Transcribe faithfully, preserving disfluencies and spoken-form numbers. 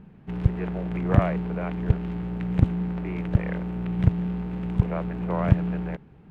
It just won't be right without your being there. But I've been sorry I haven't been there.